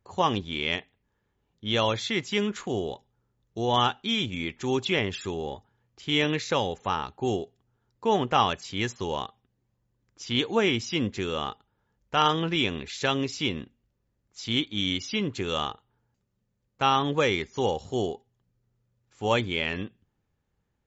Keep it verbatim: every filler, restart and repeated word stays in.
况也，有事经处，我亦与诸眷属听受法故，共到其所。其未信者，当令生信；其已信者，当为作护。佛言：